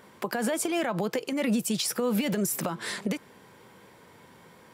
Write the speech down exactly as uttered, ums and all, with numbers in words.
показателей работы энергетического ведомства.